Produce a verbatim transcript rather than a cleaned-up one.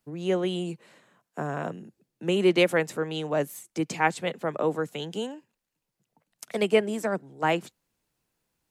really um, made a difference for me was detachment from overthinking. And again, these are life